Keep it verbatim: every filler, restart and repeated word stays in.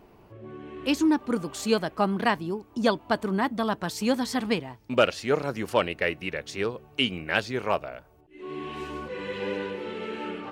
És una producció de Com Ràdio i el Patronat de la Passió de Cervera. Versió radiofònica i direcció, Ignasi Roda.